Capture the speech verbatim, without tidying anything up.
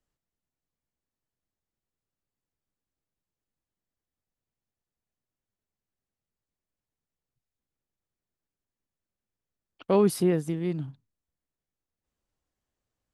Uy, sí, es divino.